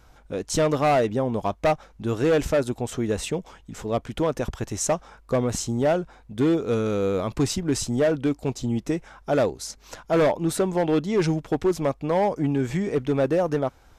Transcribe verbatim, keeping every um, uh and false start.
euh, tiendra, eh bien on n'aura pas de réelle phase de consolidation. Il faudra plutôt interpréter ça comme un signal de euh, un possible signal de continuité à la hausse. Alors nous sommes vendredi et je vous propose maintenant une vue hebdomadaire des marchés.